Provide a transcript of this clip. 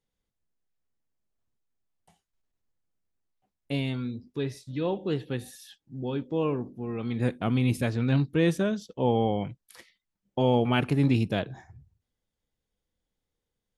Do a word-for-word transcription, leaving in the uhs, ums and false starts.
Em, pues yo pues, pues voy por, por admini- administración de empresas o, o marketing digital.